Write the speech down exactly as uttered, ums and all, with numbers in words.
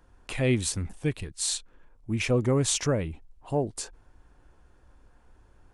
caves and thickets, we shall go astray. Halt!